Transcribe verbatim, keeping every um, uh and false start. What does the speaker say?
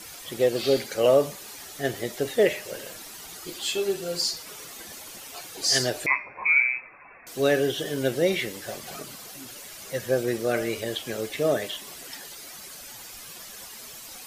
to get a good club and hit the fish with it. It surely does. And if, where does innovation come from if everybody has no choice?